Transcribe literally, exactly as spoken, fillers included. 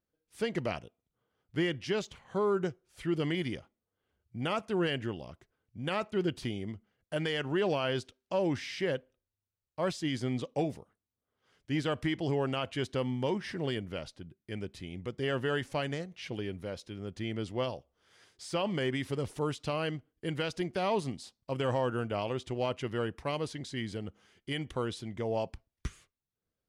Think about it. They had just heard through the media, not through Andrew Luck, not through the team, and they had realized, oh shit, our season's over. These are people who are not just emotionally invested in the team, but they are very financially invested in the team as well. Some maybe for the first time investing thousands of their hard-earned dollars to watch a very promising season in person go up pff,